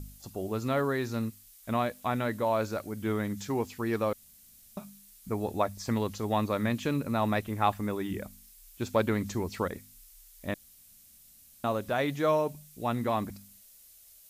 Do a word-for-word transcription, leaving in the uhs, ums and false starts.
possible. There's no reason, and I, I know guys that were doing two or three of those, the like similar to the ones I mentioned, and they were making half a mil a year just by doing two or three. And another day job, one guy in